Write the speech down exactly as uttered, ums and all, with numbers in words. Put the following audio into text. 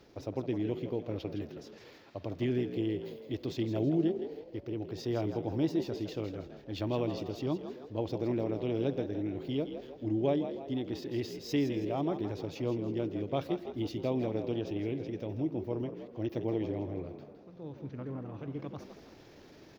Pasaporte biológico para los atletas. A partir de que esto se inaugure, esperemos que sea en pocos meses, ya se hizo la, el llamado a licitación, vamos a tener un laboratorio de alta tecnología. Uruguay tiene que, es sede de la A M A, que es la Asociación Mundial Antidopaje, y necesitaba un laboratorio a ese nivel, así que estamos muy conformes con este acuerdo que llegamos a Relato. ¿Cuántos funcionarios van a trabajar y qué capas?